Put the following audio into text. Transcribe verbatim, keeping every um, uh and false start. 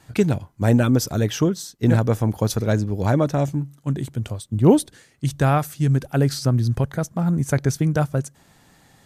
Genau. Mein Name ist Alex Schulz, Inhaber ja. vom Kreuzfahrtreisebüro Heimathafen. Und ich bin Thorsten Joost. Ich darf hier mit Alex zusammen diesen Podcast machen. Ich sage deswegen darf, weil es